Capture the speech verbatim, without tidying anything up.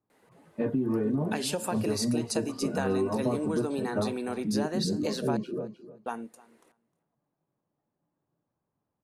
Això fa que l'escletxa digital entre llengües dominants i minoritzades es vagi allargant.